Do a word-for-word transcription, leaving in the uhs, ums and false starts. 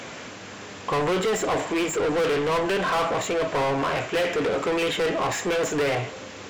Convergence of winds over the northern half of Singapore might have led to the accumulation of smells there.